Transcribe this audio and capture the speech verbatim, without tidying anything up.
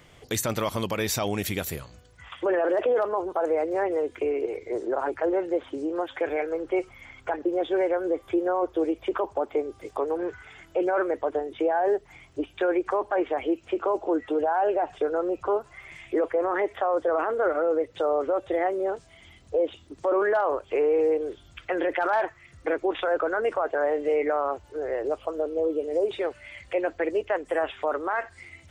están trabajando para esa unificación? Bueno, la verdad que llevamos un par de años en el que los alcaldes decidimos que realmente Campiña Sur era un destino turístico potente, con un enorme potencial histórico, paisajístico, cultural, gastronómico. Lo que hemos estado trabajando a lo largo de estos dos, tres años es, por un lado, eh, en recabar recursos económicos a través de los, eh, los fondos Next Generation que nos permitan transformar